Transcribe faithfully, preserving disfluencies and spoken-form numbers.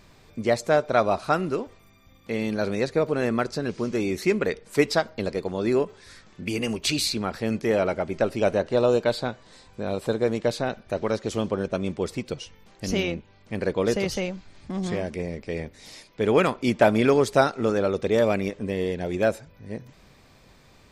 ya está trabajando en las medidas que va a poner en marcha en el puente de diciembre, fecha en la que, como digo, viene muchísima gente a la capital. Fíjate, aquí al lado de casa, cerca de mi casa, ¿te acuerdas que suelen poner también puestitos en, sí. en Recoletos? Sí, sí. Uh-huh. O sea que, que... Pero bueno, y también luego está lo de la lotería de, Bani... de Navidad, ¿eh?